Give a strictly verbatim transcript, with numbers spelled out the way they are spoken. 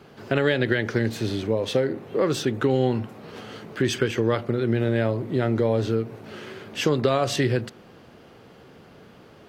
And around the ground clearances as well. So obviously Gawn, pretty special ruckman at the minute. Our young guys are... Sean Darcy had